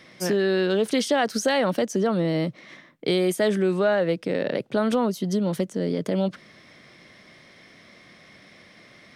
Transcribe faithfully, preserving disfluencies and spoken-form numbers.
Ouais. Se réfléchir à tout ça et en fait se dire mais et ça je le vois avec euh, avec plein de gens où tu te dis mais en fait il y a tellement